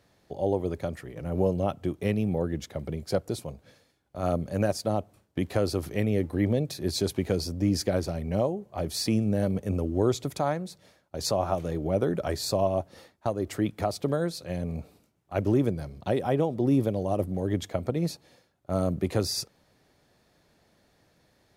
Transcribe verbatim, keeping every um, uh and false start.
all over the country, and I will not do any mortgage company except this one. Um, and that's not because of any agreement. It's just because these guys I know. I've seen them in the worst of times. I saw how they weathered. I saw how they treat customers, and I believe in them. I, I don't believe in a lot of mortgage companies uh, because